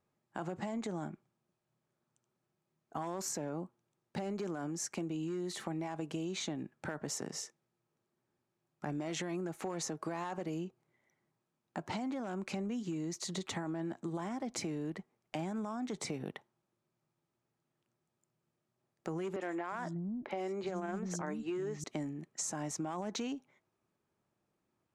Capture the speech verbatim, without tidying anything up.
of a pendulum. Also, pendulums can be used for navigation purposes. By measuring the force of gravity, a pendulum can be used to determine latitude and longitude. Believe it or not, pendulums are used in seismology